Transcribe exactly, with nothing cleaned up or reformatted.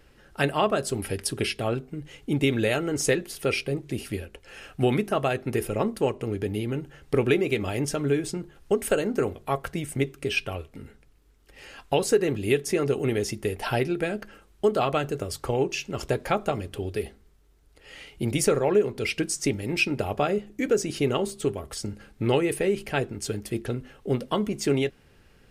Ein Arbeitsumfeld zu gestalten, in dem Lernen selbstverständlich wird, wo Mitarbeitende Verantwortung übernehmen, Probleme gemeinsam lösen und Veränderung aktiv mitgestalten. Außerdem lehrt sie an der Universität Heidelberg und arbeitet als Coach nach der Kata-Methode. In dieser Rolle unterstützt sie Menschen dabei, über sich hinauszuwachsen, neue Fähigkeiten zu entwickeln und ambitioniert